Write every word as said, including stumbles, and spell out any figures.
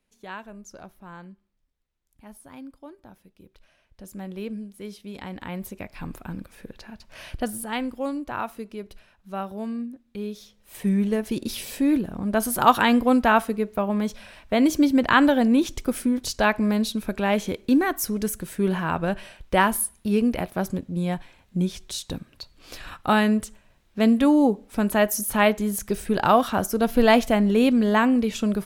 Jahren zu erfahren, dass es einen Grund dafür gibt, dass mein Leben sich wie ein einziger Kampf angefühlt hat. Dass es einen Grund dafür gibt, warum ich fühle, wie ich fühle. Und dass es auch einen Grund dafür gibt, warum ich, wenn ich mich mit anderen nicht gefühlsstarken Menschen vergleiche, immerzu das Gefühl habe, dass irgendetwas mit mir nicht stimmt. Und wenn du von Zeit zu Zeit dieses Gefühl auch hast oder vielleicht dein Leben lang dich schon